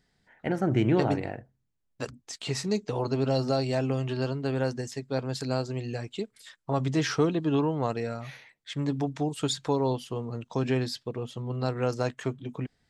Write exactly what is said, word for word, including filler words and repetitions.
En azından Ya deniyorlar bir, yani. de- kesinlikle orada biraz daha yerli oyuncuların da biraz destek vermesi lazım illaki. Ama bir de şöyle bir durum var ya. Şimdi bu Bursaspor olsun, hani Kocaelispor olsun bunlar biraz daha köklü kulüp.